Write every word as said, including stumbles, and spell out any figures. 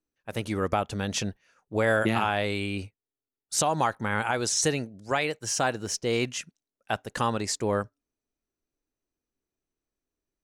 I think you were about to mention, where yeah. I saw Marc Maron. I was sitting right at the side of the stage at the Comedy Store.